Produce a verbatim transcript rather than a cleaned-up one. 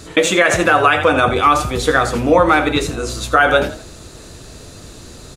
Make sure you guys hit that like button. That'll be awesome. If you're checking out some more of my videos, hit the subscribe button.